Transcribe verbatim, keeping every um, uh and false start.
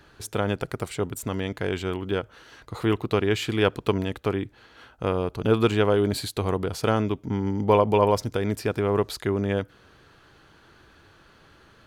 strane taká tá všeobecná mienka je, že ľudia ako chvíľku to riešili a potom niektorí uh, to nedodržiavajú, iní si z toho robia srandu. Bola, bola vlastne tá iniciatíva Európskej únie